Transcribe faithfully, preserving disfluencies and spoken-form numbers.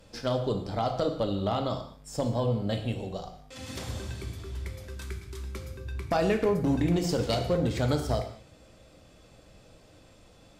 घोषणाओं को धरातल पर लाना संभव नहीं होगा। पायलट और डूडी ने सरकार पर निशाना साध